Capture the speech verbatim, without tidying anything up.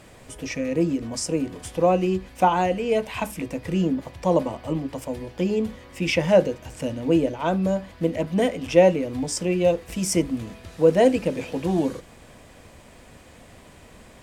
المستشاري المصري الأسترالي فعالية حفل تكريم الطلبة المتفوقين في شهادة الثانوية العامة من أبناء الجالية المصرية في سيدني، وذلك بحضور